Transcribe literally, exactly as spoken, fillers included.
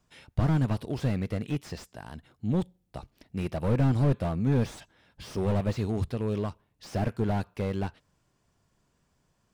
paranevat useimmiten itsestään, mutta niitä voidaan hoitaa myös suolavesihuhteluilla, särkylääkkeillä